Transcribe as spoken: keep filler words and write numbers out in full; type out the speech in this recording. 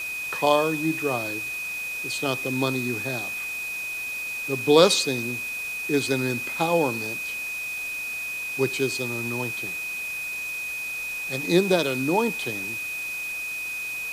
car you drive. It's not the money you have. The blessing is an empowerment, which is an anointing. And in that anointing,